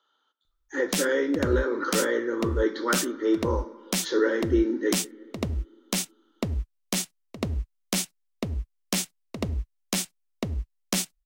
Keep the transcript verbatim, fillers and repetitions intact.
I found a little crowd of about twenty people surrounding the